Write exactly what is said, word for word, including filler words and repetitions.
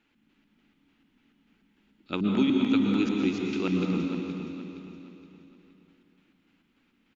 А будет как выстроить человека?